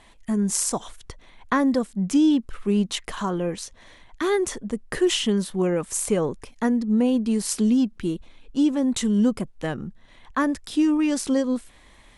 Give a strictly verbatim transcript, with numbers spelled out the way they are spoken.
and soft and of deep, rich colors, and the cushions were of silk and made you sleepy even to look at them, and curious little